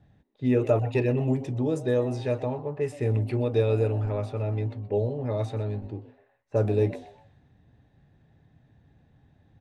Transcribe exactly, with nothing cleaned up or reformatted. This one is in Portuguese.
que eu tava querendo muito, e duas delas já estão acontecendo, que uma delas era um relacionamento bom, um relacionamento, sabe, legal.